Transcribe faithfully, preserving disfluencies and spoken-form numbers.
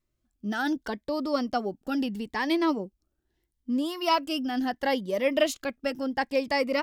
ನಾನ್ ಕಟ್ಟೋದು ಅಂತ ಒಪ್ಕೊಂಡಿದ್ವಿ ತಾನೇ ನಾವು! ನೀವ್ಯಾಕೀಗ ನನ್ಹತ್ರ ಎರಡ್ರಷ್ಟ್ ಕಟ್ಬೇಕು ಅಂತ ಕೇಳ್ತಾ ಇದೀರ?!